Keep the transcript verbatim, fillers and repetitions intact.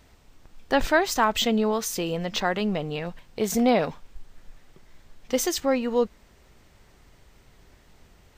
The first option you will see in the charting menu is New. This is where you will